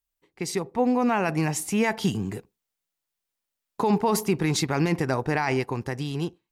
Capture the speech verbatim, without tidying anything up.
che si oppongono alla dinastia Qing. Composti principalmente da operai e contadini,